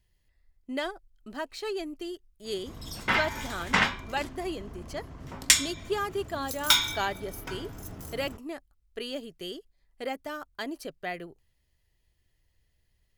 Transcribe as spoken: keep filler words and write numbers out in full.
న భక్షయంతి యే స్వర్ధాన్ వర్ధయంతి చ నిత్యాధికారా కార్యస్తే రజ్ఞ ప్రియహితే రతా అని చెప్పాడు.